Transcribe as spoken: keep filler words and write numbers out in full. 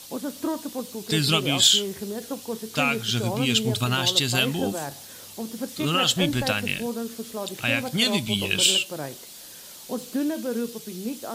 Ty zrobisz tak, że wybijesz mu dwanaście zębów? To zadasz mi pytanie. A jak nie wybijesz?